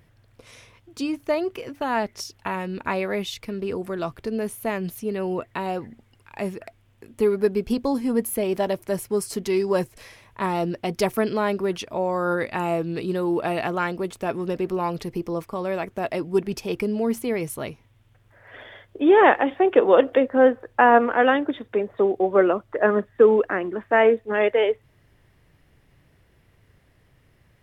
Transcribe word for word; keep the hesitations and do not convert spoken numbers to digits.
Do you think that um, Irish can be overlooked in this sense? You know, uh, I, there would be people who would say that if this was to do with um, a different language or, um, you know, a, a language that would maybe belong to people of colour, like that, it would be taken more seriously. Yeah, I think it would, because um, our language has been so overlooked and it's so anglicised nowadays.